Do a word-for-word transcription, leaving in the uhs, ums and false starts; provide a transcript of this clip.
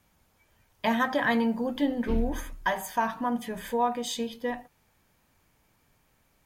Er hatte einen guten Ruf als Fachmann für Vorgeschichte.